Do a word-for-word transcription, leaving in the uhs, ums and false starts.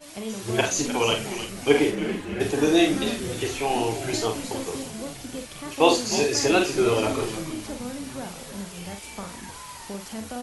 Merci pour la réponse. Ok, je vais te donner une, une question plus simple pour toi. Je pense que celle-là, tu devrais la connaître.